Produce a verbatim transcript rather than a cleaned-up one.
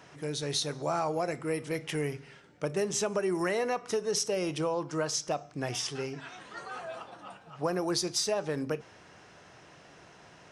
because I said, wow, what a great victory. But then somebody ran up to the stage all dressed up nicely when it was at seven. But